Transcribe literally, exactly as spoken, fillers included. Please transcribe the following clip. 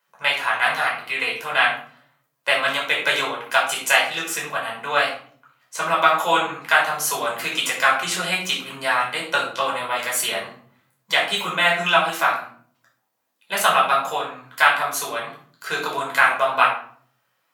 ในฐานะงานอดิเรกเท่านั้นแต่มันยังเป็นประโยชน์กับจิตใจที่ลึกซึ้งกว่านั้นด้วยสำหรับบางคนการทำสวนคือกิจกรรมที่ช่วยให้จิตวิญญาณได้เติบโตในวัยเกษียณอย่างที่คุณแม่เพิ่งเล่าให้ฟังและสำหรับบางคนการทำสวนคือกระบวนการบำบัด